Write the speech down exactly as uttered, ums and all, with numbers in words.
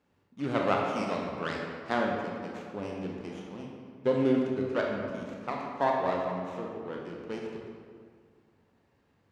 You have rhapsodies on the brain. Harrington explained impatiently, then moved to the threatened piece counterclockwise on the circle where he had placed it.